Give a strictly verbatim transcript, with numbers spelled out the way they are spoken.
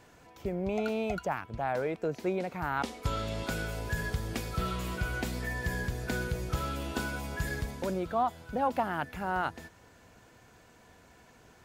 คิมมี่จาก Diary Tuesday นะครับวันนี้ก็ได้โอกาสค่ะ